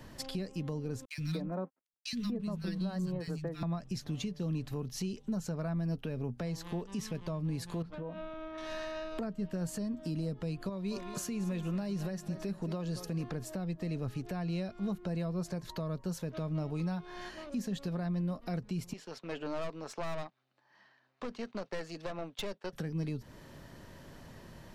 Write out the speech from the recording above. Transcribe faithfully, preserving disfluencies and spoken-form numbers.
и българския народ и едно признание за тези двама изключителни творци на съвременното европейско и световно изкуство. Братята Асен и Илия Пейкови са измежду най-известните художествени представители в Италия в периода след Втората световна война и същевременно артисти с международна слава. Пътят на тези две момчета, тръгнали от